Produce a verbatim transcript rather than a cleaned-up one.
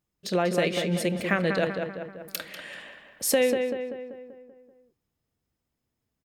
utilizations in Canada. So